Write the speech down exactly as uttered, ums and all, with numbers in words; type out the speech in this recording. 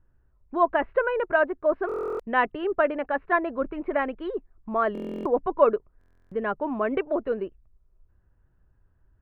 ఓ కష్టమైన ప్రాజెక్ట్ కోసం నా టీం పడిన కష్టాన్ని గుర్తించడానికి మా లీడర్ ఒప్పుకోడు. ఇది నాకు మండిపోతుంది.